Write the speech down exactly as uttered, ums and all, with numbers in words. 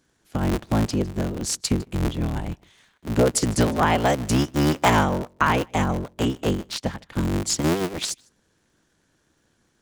Find plenty of those to enjoy. Go to Delilah, D E L I L A H dot com and send me your